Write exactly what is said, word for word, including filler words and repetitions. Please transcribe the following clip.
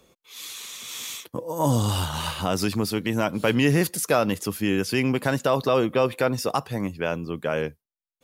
Oh, also ich muss wirklich sagen, bei mir hilft es gar nicht so viel. Deswegen kann ich da auch, glaube glaub ich, gar nicht so abhängig werden, so geil.